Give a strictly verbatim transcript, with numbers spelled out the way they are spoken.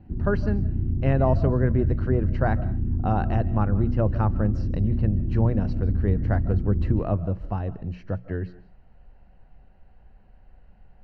person, and also we're going to be at the Creative Track uh, at Modern Retail Conference, and you can join us for the Creative Track because we're two of the five instructors.